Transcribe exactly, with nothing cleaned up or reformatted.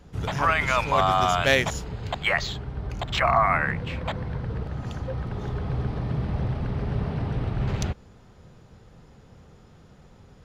Bring them on. This base. Yes. Charge.